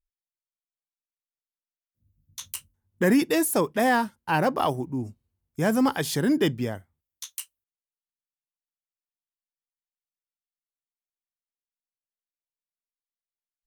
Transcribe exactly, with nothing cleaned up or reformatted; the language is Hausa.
Ɗari ɗaya sau ɗaya a raba a huɗu ya zama ashirin da biyar.